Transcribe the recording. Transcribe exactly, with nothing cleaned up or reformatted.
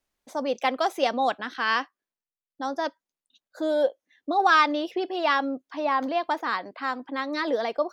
สวีทกันก็เสียหมดนะคะน้องจะคือเมื่อวานนี้พี่พยายามพยายามเรียกประสานทางพนักงานหรืออะไรก็